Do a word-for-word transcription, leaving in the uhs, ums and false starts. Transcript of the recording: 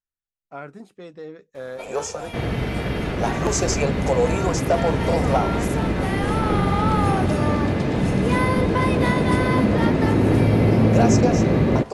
Erdinç Bey de e, Yo soy. Las luces y el colorido está por todos lados. Gracias a todos.